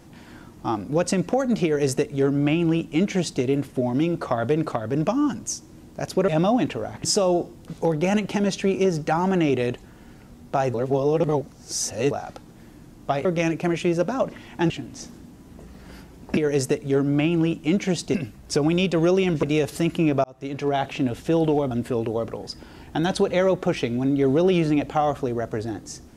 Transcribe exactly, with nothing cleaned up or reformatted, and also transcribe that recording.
Um, what's important here is that you're mainly interested in forming carbon-carbon bonds. That's what M O interaction. So organic chemistry is dominated by what lab, by organic chemistry is about. And here is that you're mainly interested. So we need to really embrace the idea of thinking about the interaction of filled orb and unfilled orbitals. And that's what arrow pushing, when you're really using it powerfully, represents.